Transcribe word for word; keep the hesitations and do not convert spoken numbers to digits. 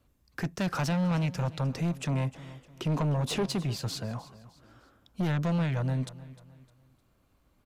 그때 가장 많이 들었던 테이프 중에 김건모 칠 집이 있었어요. 이 앨범을 여는